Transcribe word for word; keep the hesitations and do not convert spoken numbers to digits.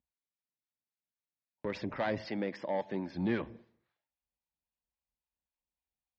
Of course, in Christ, he makes all things new.